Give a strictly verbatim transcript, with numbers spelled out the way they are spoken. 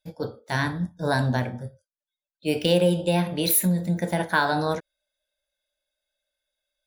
Куттан ылан барбыт. Түөкэ эрэйдээх биир сымыытын кытары хаалан олорор